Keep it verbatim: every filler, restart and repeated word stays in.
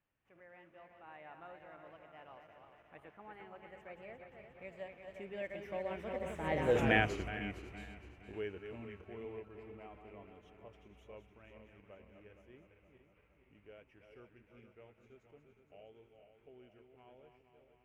The rear end built by uh, Moser, and we'll look at that also. All right, so come on in and look at this right here. Here's the tubular control arms. Look at the size of those massive pieces. The way the Tony coilovers are mounted on this custom subframe made by D S E. You got your serpentine belt system. All the pulleys are polished.